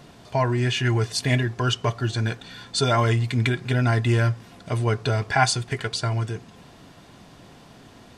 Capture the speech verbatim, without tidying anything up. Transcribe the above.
Paul reissue with standard burst buckers in it, so that way you can get get an idea of what uh, passive pickups sound with it.